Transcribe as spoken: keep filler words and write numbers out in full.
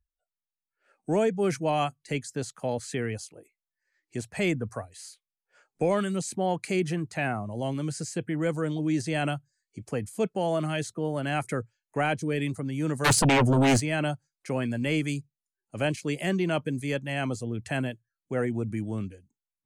Roy Bourgeois takes this call seriously. He has paid the price. Born in a small Cajun town along the Mississippi River in Louisiana, he played football in high school and after graduating from the University of Louisiana, joined the Navy, eventually ending up in Vietnam as a lieutenant where he would be wounded.